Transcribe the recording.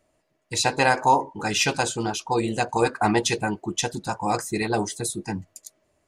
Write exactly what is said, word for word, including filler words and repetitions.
Esaterako, gaixotasun asko hildakoek ametsetan kutsatutakoak zirela uste zuten.